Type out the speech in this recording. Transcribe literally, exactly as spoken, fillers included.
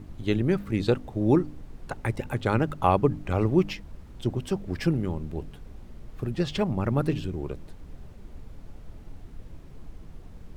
ییٚلہ مےٚ فریزر کھوٗل تہٕ اتہِ اچانک آبہٕ ڈل وُچھ ژٕ گوژھكھ وُچھُن میون بُتھ ۔ فرجس چھےٚ مرمتٕچ ضروٗرت۔